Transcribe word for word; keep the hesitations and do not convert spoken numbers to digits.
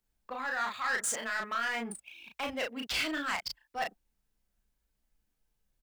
guard our hearts and our minds, and that we cannot but